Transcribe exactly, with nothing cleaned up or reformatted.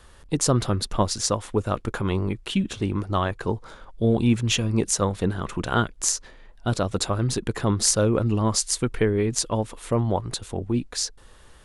It sometimes passes off without becoming acutely maniacal or even showing itself in outward acts. At other times it becomes so and lasts for periods of from one to four weeks.